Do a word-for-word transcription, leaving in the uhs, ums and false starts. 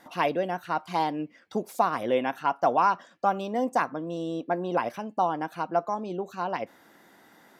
ภัยด้วยนะครับแทนทุกฝ่ายเลยนะครับแต่ว่าตอนนี้เนื่องจากมันมีมันมีหลายขั้นตอนนะครับแล้วก็มีลูกค้าหลาย